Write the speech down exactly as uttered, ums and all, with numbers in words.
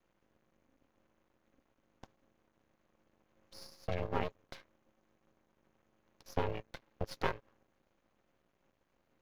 Say white. Say it. Stop.